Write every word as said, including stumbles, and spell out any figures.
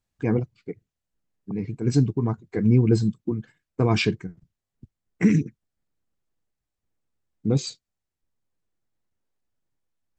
يعمل لك مشكله. لأن انت لازم تكون معاك الكارنيه، ولازم تكون تبع شركه. بس